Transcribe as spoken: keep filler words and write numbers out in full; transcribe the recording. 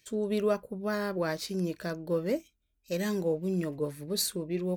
Suubirwa kuba bwa kinnyika ggobe era ng'obunnyogovu busuubirwa